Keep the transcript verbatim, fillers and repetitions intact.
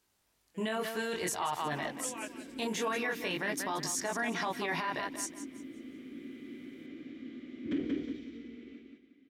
No food is off limits. Enjoy your favorites while discovering healthier habits.